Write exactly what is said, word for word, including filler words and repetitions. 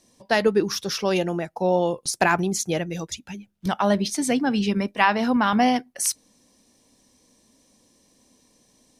Od té doby už to šlo jenom jako správným směrem v jeho případě. No ale víš, co je zajímavý, že my právě ho máme